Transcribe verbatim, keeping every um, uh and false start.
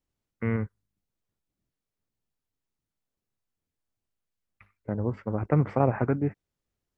امم يعني بص، انا بهتم بصراحه بالحاجات دي.